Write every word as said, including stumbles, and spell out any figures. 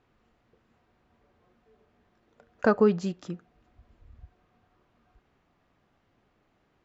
какой дикий